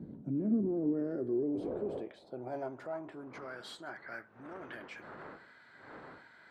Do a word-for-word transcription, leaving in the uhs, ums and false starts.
I'm never more aware of a room's acoustics than when I'm trying to enjoy a snack I've no intention